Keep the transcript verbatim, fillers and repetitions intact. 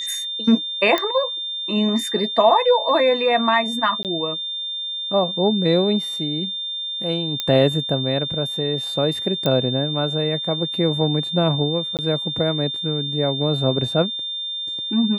interno, em um escritório, ou ele é mais na rua? Ó, o meu em si, em tese também era para ser só escritório, né? Mas aí acaba que eu vou muito na rua fazer acompanhamento do- de algumas obras, sabe?